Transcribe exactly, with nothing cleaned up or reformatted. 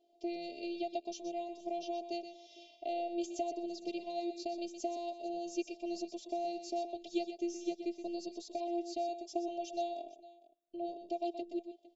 Є також варіант вражати місця, де вони зберігаються, місця, з яких вони запускаються, об'єкти, з яких вони запускаються. Так само можна, ну, давайте будь